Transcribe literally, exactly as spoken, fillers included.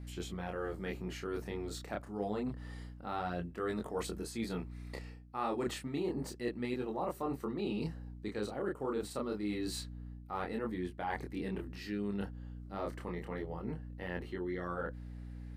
It's just a matter of making sure things kept rolling uh, during the course of the season, uh, which means it made it a lot of fun for me because I recorded some of these uh, interviews back at the end of June of twenty twenty-one, and here we are